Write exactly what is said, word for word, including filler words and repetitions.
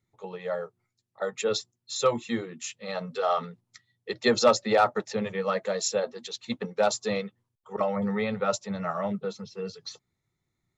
locally are are just so huge, and um, it gives us the opportunity, like I said, to just keep investing, growing, reinvesting in our own businesses,